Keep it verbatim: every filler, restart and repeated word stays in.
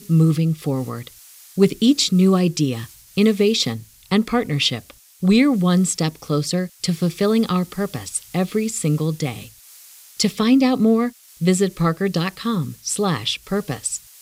moving forward. With each new idea, innovation, and partnership, we're one step closer to fulfilling our purpose every single day. To find out more, visit parker dot com slash purpose.